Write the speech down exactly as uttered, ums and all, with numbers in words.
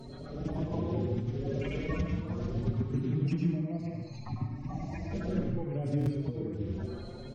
Muchísimas gracias. Gracias a todos.